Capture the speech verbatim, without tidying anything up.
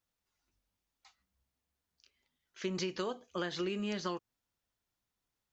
Fins i tot les línies del